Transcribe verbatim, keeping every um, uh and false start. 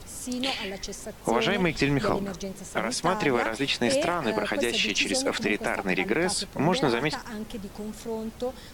Уважаемый Екатерина Михайловна, рассматривая различные страны, проходящие через авторитарный регресс, можно заметить